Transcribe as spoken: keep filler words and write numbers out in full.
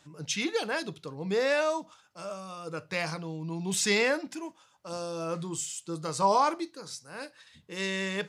antiga, né? Do Ptolomeu, uh, da Terra no, no, no centro, uh, dos, das órbitas, né? E